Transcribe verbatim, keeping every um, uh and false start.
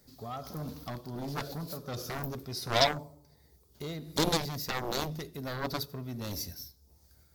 quatro. Autoriza a contratação de pessoal emergencialmente e das outras providências.